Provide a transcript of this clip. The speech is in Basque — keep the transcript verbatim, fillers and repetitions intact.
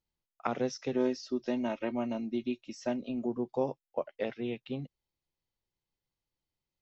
Harrezkero ez zuten harreman handirik izan inguruko herriekin.